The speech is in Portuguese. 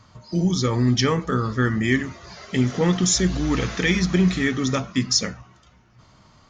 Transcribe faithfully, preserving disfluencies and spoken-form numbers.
Usa um jumper vermelho enquanto segura três brinquedos da Pixar.